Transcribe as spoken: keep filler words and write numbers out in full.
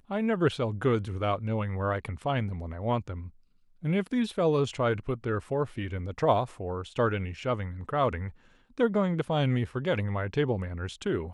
I never sell goods without knowing where I can find them when I want them, and if these fellows try to put their forefeet in the trough or start any shoving and crowding, they're going to find me forgetting my table manners too.